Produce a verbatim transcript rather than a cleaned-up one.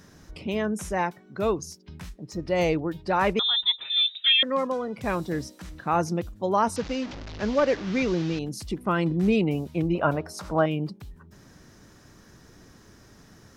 Cansack Ghost, and today we're diving into paranormal encounters, cosmic philosophy, and what it really means to find meaning in the unexplained.